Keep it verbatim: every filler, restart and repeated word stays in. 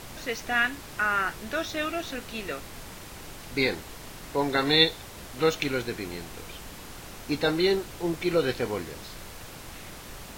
están a dos euros el kilo. Bien, póngame dos kilos de pimientos y también un kilo de cebollas.